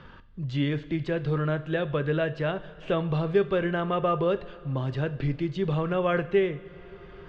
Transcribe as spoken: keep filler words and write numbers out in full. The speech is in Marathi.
जी एस टीच्या धोरणातल्या बदलाच्या संभाव्य परिणामाबाबत माझ्यात भीतीची भावना वाढते.